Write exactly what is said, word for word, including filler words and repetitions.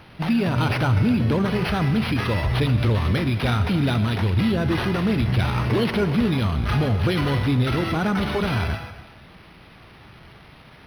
Envía hasta mil dólares a México, Centroamérica y la mayoría de Sudamérica. Western Union. Movemos dinero para mejorar.